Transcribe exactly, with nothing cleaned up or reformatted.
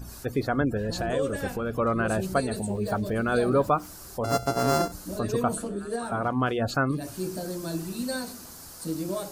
precisamente de esa Euro que puede coronar a España como bicampeona de Europa, pues con su casco, la gran María Sanz.